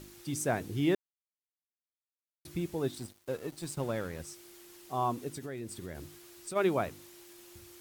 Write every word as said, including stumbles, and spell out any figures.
descent. He is people. It's just it's just hilarious. Um, it's a great Instagram. So anyway.